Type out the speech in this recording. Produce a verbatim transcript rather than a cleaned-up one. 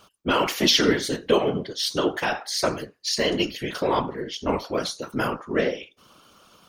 Mount Fisher is a domed, snow-capped summit standing three kilometers northwest of Mount Ray.